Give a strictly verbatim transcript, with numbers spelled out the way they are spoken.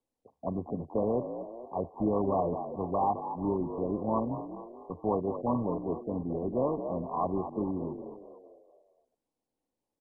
I'm just going to say it. I feel like the last really great one before this one was with San Diego, and obviously